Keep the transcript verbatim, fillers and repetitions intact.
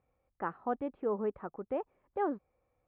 কাষতে থিয় হৈ থাকোঁতে তেওঁ